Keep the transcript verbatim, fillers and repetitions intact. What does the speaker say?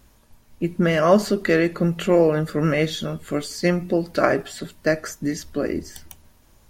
It may also carry control information for simple types of text displays.